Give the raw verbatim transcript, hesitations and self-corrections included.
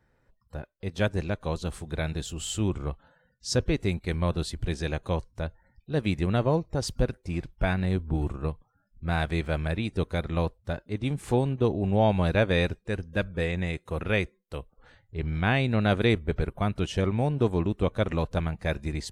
E già della cosa fu grande sussurro. Sapete in che modo si prese la cotta? La vide una volta spartir pane e burro, ma aveva marito Carlotta, ed in fondo un uomo era Werther da bene e corretto, e mai non avrebbe, per quanto c'è al mondo, voluto a Carlotta mancar di rispetto.